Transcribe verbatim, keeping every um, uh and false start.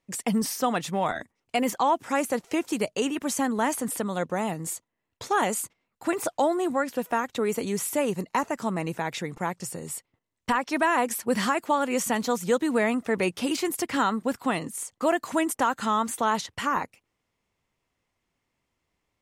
and so much more. And is all priced at fifty to eighty percent less than similar brands. Plus, Quince only works with factories that use safe and ethical manufacturing practices. Pack your bags with high-quality essentials you'll be wearing for vacations to come with Quince. Go to quince dot com slash pack